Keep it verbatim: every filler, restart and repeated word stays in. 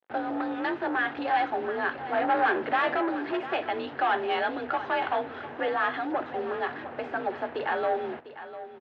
เออมึงนั่งสมาธิอะไรของมึงอะไว้วันหลังก็ได้ก็มึงให้เสร็จอันนี้ก่อนไงแล้วมึงก็ค่อยเอาเวลาทั้งหมดของมึงอะไปสงบสติอารมณ์